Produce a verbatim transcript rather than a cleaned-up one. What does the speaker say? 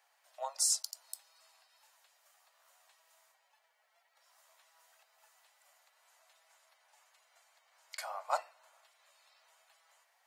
once. Come on.